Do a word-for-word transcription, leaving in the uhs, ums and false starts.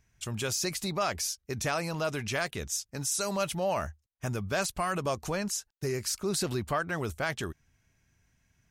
From just sixty bucks, Italian leather jackets, and so much more. And the best part about Quince, they exclusively partner with factory.